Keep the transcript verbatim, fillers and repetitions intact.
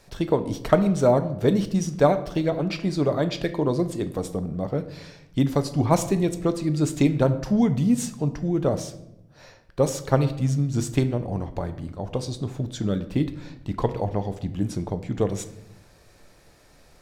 Träger. Und ich kann ihm sagen, wenn ich diesen Datenträger anschließe oder einstecke oder sonst irgendwas damit mache, jedenfalls du hast den jetzt plötzlich im System, dann tue dies und tue das. Das kann ich diesem System dann auch noch beibiegen. Auch das ist eine Funktionalität, die kommt auch noch auf die Blinzeln Computer. Das